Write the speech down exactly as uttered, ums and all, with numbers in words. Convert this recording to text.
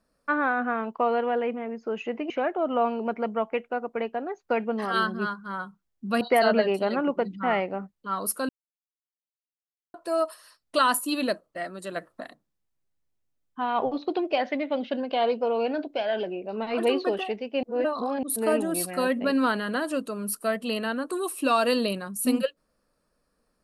हाँ हाँ हाँ, कॉलर वाला ही मैं भी सोच रही थी कि शर्ट और लॉन्ग मतलब ब्रॉकेट का कपड़े का ना स्कर्ट बनवा हाँ लूंगी। हाँ हाँ, वही प्यारा ज्यादा अच्छी लगेगा ना, लुक लगेगी, अच्छा हाँ। आएगा। हाँ, उसका तो क्लासी भी लगता है मुझे लगता है। हाँ, उसको तुम कैसे भी फंक्शन में कैरी करोगे ना तो प्यारा लगेगा। मैं और वही तुम पता सोच है, रही थी कि वो वो और ले उसका जो लूंगी मैं स्कर्ट ऐसा ही। बनवाना ना, जो तुम स्कर्ट लेना ना, तो वो फ्लोरल लेना, हम्म। सिंगल